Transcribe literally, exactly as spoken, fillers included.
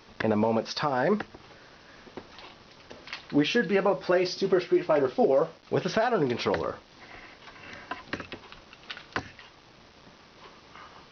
in a moment's time, we should be able to play Super Street Fighter four with a Saturn controller.